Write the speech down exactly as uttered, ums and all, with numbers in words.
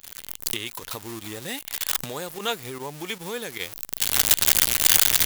এই কথাবোৰ উলিয়ালে মই আপোনাক হেৰুৱাম বুলি ভয় লাগে।